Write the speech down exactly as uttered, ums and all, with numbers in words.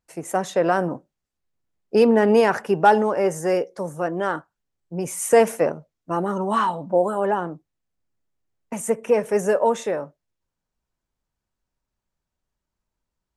תפיסה שלנו. אם נניח קיבלנו איזה תובנה מספר, ואמרנו, וואו, בורא עולם, איזה כיף, איזה אושר.